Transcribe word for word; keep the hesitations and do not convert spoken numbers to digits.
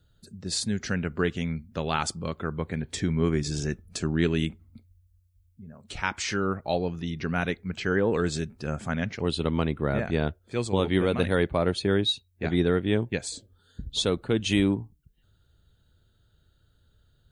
this new trend of breaking the last book or book into two movies, is it to really, you know, capture all of the dramatic material, or is it uh, financial? Or is it a money grab? Yeah. yeah. Feels a well, have you read money. the Harry Potter series? Yeah. Have either of you? Yes. So could you